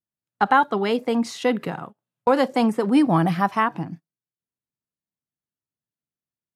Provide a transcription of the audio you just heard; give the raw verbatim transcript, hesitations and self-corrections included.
about the way things should go or the things that we want to have happen.